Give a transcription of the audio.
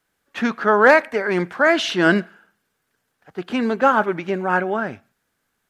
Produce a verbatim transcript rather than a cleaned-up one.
to correct their impression that the kingdom of God would begin right away.